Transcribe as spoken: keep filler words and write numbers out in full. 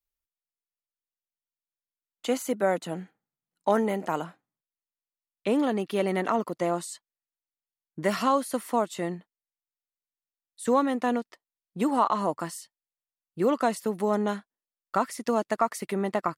Jessie Burton, Onnen talo. Englanninkielinen alkuteos. The House of Fortune. Suomentanut Juha Ahokas. Julkaistu vuonna kaksituhattakaksikymmentäkaksi.